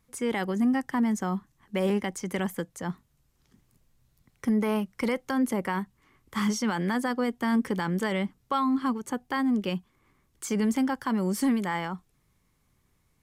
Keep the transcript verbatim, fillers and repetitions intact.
라고 생각하면서 매일같이 들었었죠. 근데 그랬던 제가 다시 만나자고 했던 그 남자를 뻥 하고 찼다는 게 지금 생각하면 웃음이 나요.